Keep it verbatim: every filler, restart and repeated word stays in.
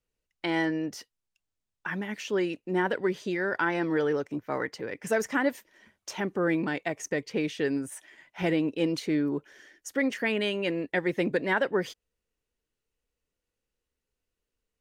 And I'm actually now that we're here, I am really looking forward to it 'cause I was kind of tempering my expectations heading into spring training and everything, but now that we're h